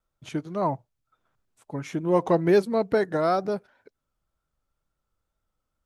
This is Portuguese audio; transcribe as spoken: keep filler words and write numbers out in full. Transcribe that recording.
Sentido não. Continua com a mesma pegada.